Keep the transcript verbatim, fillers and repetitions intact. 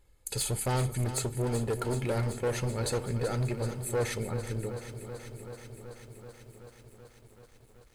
Das Verfahren findet sowohl in der Grundlagenforschung als auch in der angewandten Forschung Anwendung.